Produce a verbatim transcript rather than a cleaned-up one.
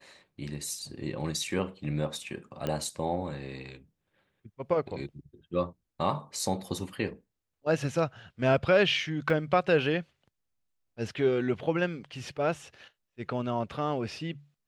Il est, et on est sûr qu'il meurt sur- à l'instant et, Papa, quoi. et tu vois, hein, sans trop souffrir. Ouais, c'est ça. Mais après, je suis quand même partagé. Parce que le problème qui se passe, c'est qu'on est en train aussi.